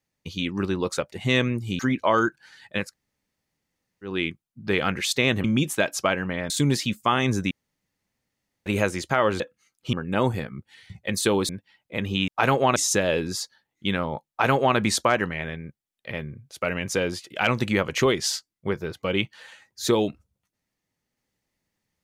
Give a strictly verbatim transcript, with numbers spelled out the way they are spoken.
He really looks up to him. He street art, and it's really, they understand him. He meets that Spider-Man. As soon as he finds the, he has these powers, he never know him. And so, and he, I don't want to, says, you know, I don't want to be Spider-Man. And, and Spider-Man says, I don't think you have a choice with this, buddy. So